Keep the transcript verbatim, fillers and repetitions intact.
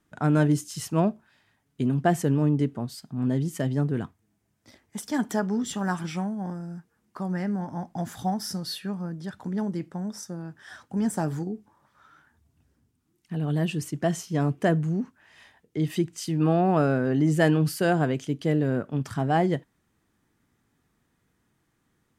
un investissement et non pas seulement une dépense. À mon avis, ça vient de là. Est-ce qu'il y a un tabou sur l'argent euh, quand même en, en France, sur euh, dire combien on dépense, euh, combien ça vaut ? Alors là, je ne sais pas s'il y a un tabou. Effectivement, euh, les annonceurs avec lesquels euh, on travaille